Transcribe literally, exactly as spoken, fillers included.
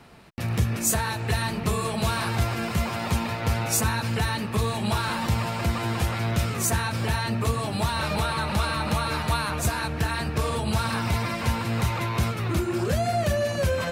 Ça plane pour moi, ça plane pour moi, ça plane pour moi, moi, moi, moi, moi, ça plane pour moi.